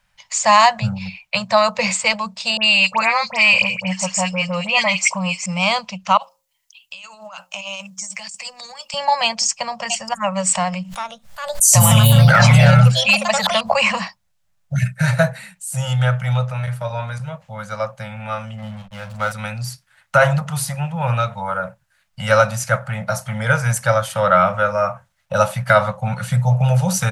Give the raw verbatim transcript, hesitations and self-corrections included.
sabe? Hum. Então eu percebo que por eu não ter essa sabedoria, né, esse conhecimento e tal, eu é, me desgastei muito em momentos que eu não precisava, sabe? Então a gente vai ser tranquila. Sim, minha prima também falou a mesma coisa. Ela tem uma menininha de mais ou menos, tá indo pro segundo ano agora. E ela disse que a prim- as primeiras vezes que ela chorava, ela, ela ficava como, ficou como você,